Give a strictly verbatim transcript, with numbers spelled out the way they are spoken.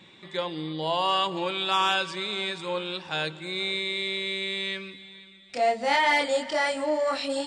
الله العزيز الحكيم. كذلك يوحي